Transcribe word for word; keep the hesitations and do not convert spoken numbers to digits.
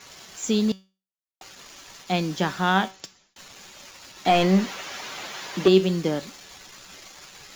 Senior and Jahat and Devinder.